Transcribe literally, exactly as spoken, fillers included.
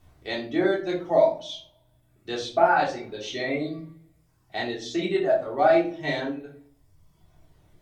endured the cross, despising the shame, and is seated at the right hand